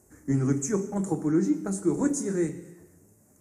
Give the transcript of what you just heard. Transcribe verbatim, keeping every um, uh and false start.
Une rupture anthropologique parce que retirer